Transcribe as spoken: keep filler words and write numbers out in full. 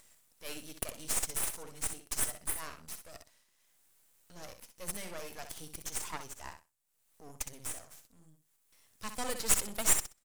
they, you'd get used to falling asleep to certain sounds, but like there's no way like he could just hide that all to himself. Mm. Pathologists invest-